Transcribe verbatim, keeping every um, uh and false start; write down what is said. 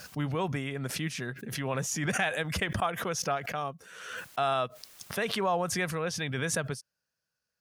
we will be in the future. If you want to see that, m k podquest dot com. Uh, thank you all once again for listening to this episode.